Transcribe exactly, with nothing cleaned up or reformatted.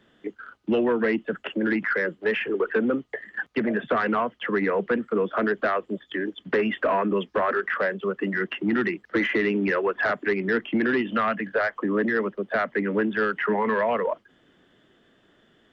lower rates of community transmission within them, giving the sign-off to reopen for those one hundred thousand students based on those broader trends within your community. Appreciating, you know, what's happening in your community is not exactly linear with what's happening in Windsor, Toronto, or Ottawa.